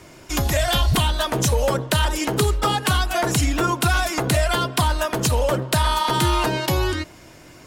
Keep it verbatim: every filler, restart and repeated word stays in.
तेरा पालम छोटा री तू तो नागड़ सी लुगाई तेरा पालम छोटा